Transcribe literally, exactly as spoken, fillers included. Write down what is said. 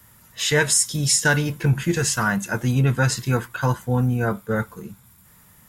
Chevsky studied computer science at the University of California, Berkeley.